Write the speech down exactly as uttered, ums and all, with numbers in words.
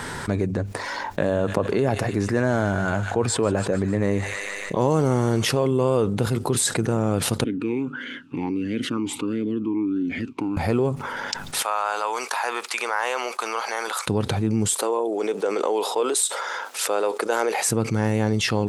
جدا. آه طب ايه، هتحجز لنا كورس ولا هتعمل لنا ايه؟ اه انا ان شاء الله داخل كورس كده الفترة الجاية، يعني هيرفع مستواي برضو الحتة حلوة. فلو انت حابب تيجي معايا ممكن نروح نعمل اختبار تحديد مستوى ونبدأ من الاول خالص. فلو كده هعمل حسابك معايا يعني ان شاء الله.